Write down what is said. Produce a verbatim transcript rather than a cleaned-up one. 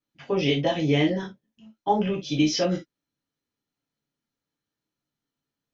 Le projet d'Ariane engloutit les sommes